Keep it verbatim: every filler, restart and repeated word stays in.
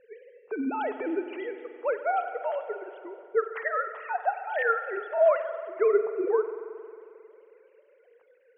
The night and the chance to play basketball in the school, their parents had to hire employees to go to court.